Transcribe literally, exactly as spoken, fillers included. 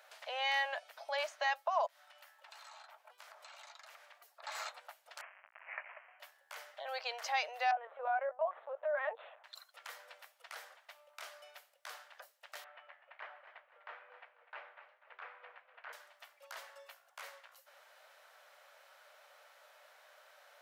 and place that bolt. And we can tighten down the two outer bolts with the wrench.